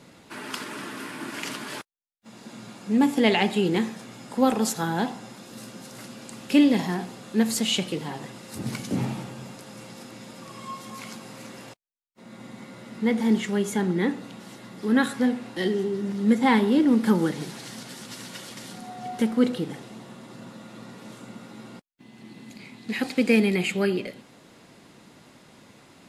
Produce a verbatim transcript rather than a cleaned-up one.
نمثل العجينة كور صغار كلها نفس الشكل هذا. ندهن شوي سمنة وناخذ المثايل ونكورهن التكوير كذا. نحط بيديننا شوي